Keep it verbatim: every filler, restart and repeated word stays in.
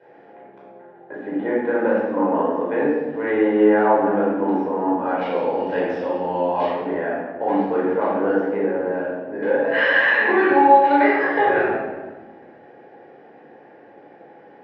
Sikkert den beste mammaen som finnes, fordi jeg har aldri møtt noen som er så omtenksom og har så mye omsorg for andre mennesker enn det du gjør. Hormonene mine! Ja.